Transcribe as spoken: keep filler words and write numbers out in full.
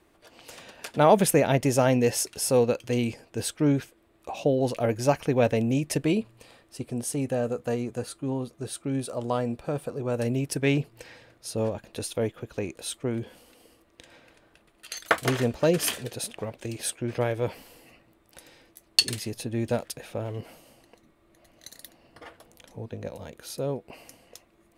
Now obviously I designed this so that the, the screw holes are exactly where they need to be. So you can see there that they the screws the screws align perfectly where they need to be. So I can just very quickly screw these in place. Let me just grab the screwdriver. It's easier to do that if I'm holding it like so.